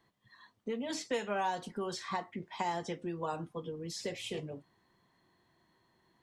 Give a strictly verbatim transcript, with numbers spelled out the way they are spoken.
The newspaper articles had prepared everyone for the reception of